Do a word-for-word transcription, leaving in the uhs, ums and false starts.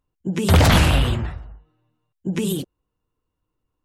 B game. B.